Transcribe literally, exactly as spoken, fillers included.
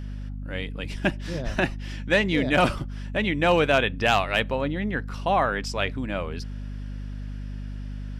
right? Like, yeah. then you yeah. know, then you know without a doubt, right? But when you're in your car, it's like, who knows?